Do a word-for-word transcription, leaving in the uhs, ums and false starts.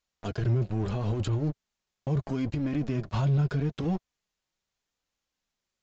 اگر میں بوڑھا ہو جاؤں اور کوئی بھی میری دیکھ بھال نہ کرے تو